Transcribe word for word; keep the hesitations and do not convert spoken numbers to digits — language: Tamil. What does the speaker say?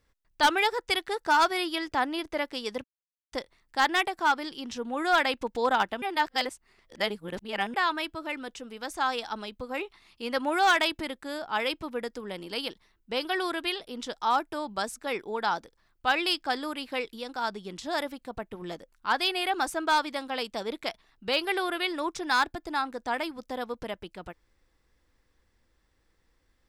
தமிழகத்திற்கு காவிரியில் தண்ணீர் திறக்க எதிர்ப்பு கர்நாடகாவில் இன்று முழு அடைப்பு போராட்டம். இரண்டு அமைப்புகள் மற்றும் விவசாய அமைப்புகள் இந்த முழு அடைப்பிற்கு அழைப்பு விடுத்துள்ள நிலையில் பெங்களூருவில் இன்று ஆட்டோ, பஸ்கள் ஓடாது, பள்ளி, கல்லூரிகள் இயங்காது என்று அறிவிக்கப்பட்டுள்ளது. அதே நேரம் அசம்பாவிதங்களை தவிர்க்க பெங்களூருவில் நூற்று நாற்பத்தி நான்கு தடை உத்தரவு பிறப்பிக்கப்பட்டது.